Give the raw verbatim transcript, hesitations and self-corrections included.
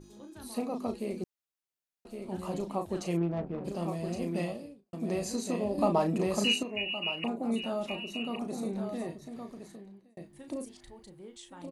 생각하기에 가족하고 재미나게 그다음에 내, 내 스스로가 만족한 내 스스로가 성공이다라고 생각을 했었는데 또